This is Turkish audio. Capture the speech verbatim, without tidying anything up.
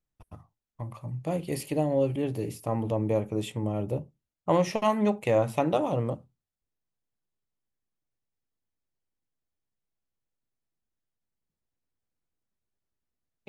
Kankam. Belki eskiden olabilir de İstanbul'dan bir arkadaşım vardı. Ama şu an yok ya. Sende var mı?